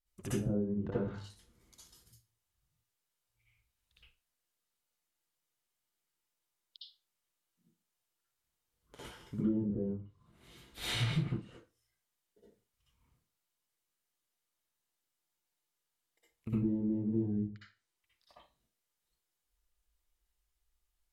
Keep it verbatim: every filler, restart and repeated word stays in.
treinta, bien, pero bien, bien, bien.